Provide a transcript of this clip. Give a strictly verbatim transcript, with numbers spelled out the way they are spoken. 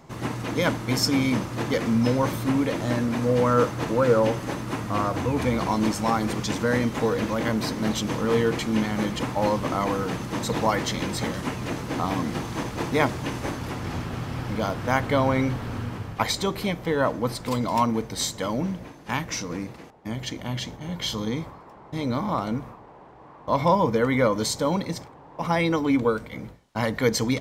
yeah, basically get more food and more oil uh, moving on these lines, which is very important, like I mentioned earlier, to manage all of our supply chains here. Um, yeah, we got that going. I still can't figure out what's going on with the stone. Actually, actually, actually, actually, hang on. Oh, there we go. The stone is finally working. Alright, good. So we